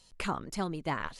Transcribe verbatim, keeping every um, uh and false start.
Come, tell me that.